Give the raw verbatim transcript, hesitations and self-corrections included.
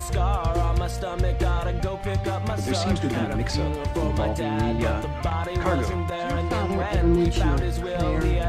Scar on my stomach, gotta go pick up my son. There seems to be a mix-up involving the uh, cargo. Your father found his will.